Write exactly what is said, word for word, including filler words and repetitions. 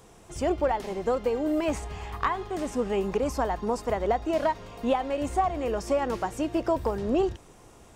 por alrededor de un mes antes de su reingreso a la atmósfera de la Tierra y amerizar en el Océano Pacífico con mil